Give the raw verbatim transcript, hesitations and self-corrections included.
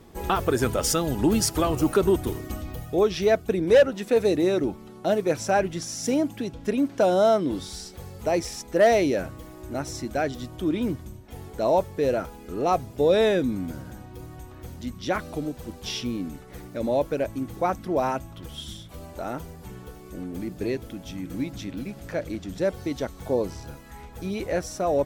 Apresentação Luiz Cláudio Canuto. Hoje é primeiro de fevereiro, aniversário de cento e trinta anos da estreia na cidade de Turim da ópera La Bohème, de Giacomo Puccini. É uma ópera em quatro atos, tá? Um libreto de Luigi Licca e Giuseppe Giacosa. E essa ópera